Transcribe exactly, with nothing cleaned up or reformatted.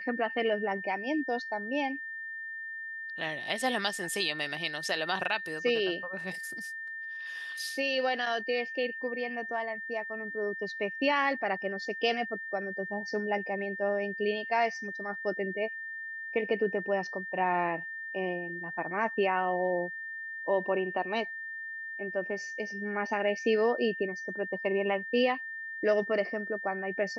ejemplo, hacer los blanqueamientos también. Claro, eso es lo más sencillo, me imagino, o sea, lo más rápido, porque Sí, tampoco es... sí, bueno, tienes que ir cubriendo toda la encía con un producto especial para que no se queme, porque cuando tú haces un blanqueamiento en clínica es mucho más potente que el que tú te puedas comprar en la farmacia o, o por internet. Entonces es más agresivo y tienes que proteger bien la encía. Luego, por ejemplo, cuando hay personas